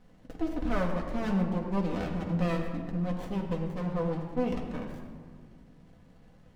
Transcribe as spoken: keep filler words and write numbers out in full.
The piece of her was a time of video of embarrassment from which she had been so wholly free at first.